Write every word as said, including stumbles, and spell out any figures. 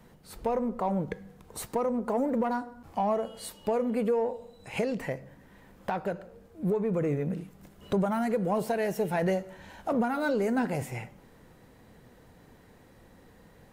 Sperm count sperm count बढ़ा और sperm की जो हेल्थ है, ताकत, वो भी बढ़ी हुई मिली। तो बनाना के बहुत सारे ऐसे फायदे हैं। अब बनाना लेना कैसे है?